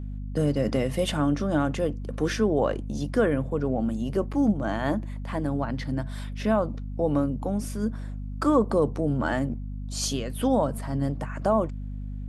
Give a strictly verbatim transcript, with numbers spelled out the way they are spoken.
对对对，非常重要。这不是我一个人或者我们一个部门他能完成的，是要我们公司各个部门协作才能达到。